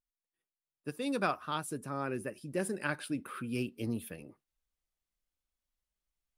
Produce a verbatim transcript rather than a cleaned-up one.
The thing about Hasatan is that he doesn't actually create anything.